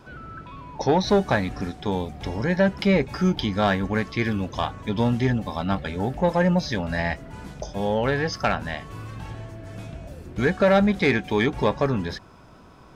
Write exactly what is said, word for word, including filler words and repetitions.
高層階に来ると、どれだけ空気が汚れているのか、よどんでいるのかがなんかよくわかりますよね。これですからね。上から見ているとよくわかるんです。